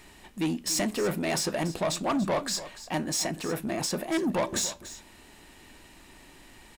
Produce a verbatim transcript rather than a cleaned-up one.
the center of mass of n plus one books and the center of mass of n books.